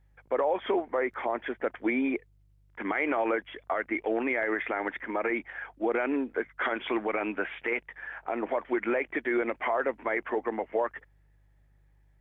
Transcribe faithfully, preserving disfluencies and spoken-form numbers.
but also very conscious that we, to my knowledge, are the only Irish language committee within the council, within the state. And what we'd like to do, and a part of my programme of work,